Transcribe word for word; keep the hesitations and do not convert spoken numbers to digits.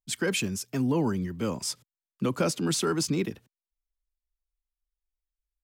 subscriptions, and lowering your bills. No customer service needed.